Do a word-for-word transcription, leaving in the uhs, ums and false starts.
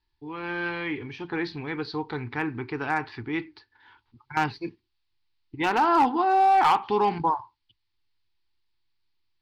ومش فاكر اسمه ايه، بس هو كان كلب كده قاعد في بيت معاه ست. يا لهوي على الطرمبة.